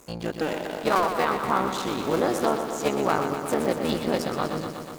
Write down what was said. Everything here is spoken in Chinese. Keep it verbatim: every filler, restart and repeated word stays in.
就对了，有非常狂喜。我那时候煎完，我真的立刻想到就是